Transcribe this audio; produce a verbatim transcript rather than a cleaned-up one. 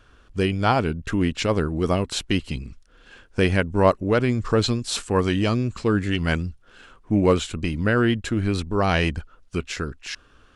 They nodded to each other without speaking. They had brought wedding presents for the young clergyman who was to be married to his bride, the church.